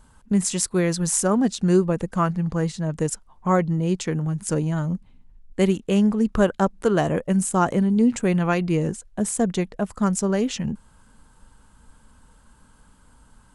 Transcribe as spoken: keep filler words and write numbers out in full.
Mister Squares was so much moved by the contemplation of this hard nature in one so young, that he angrily put up the letter and sought in a new train of ideas a subject of consolation.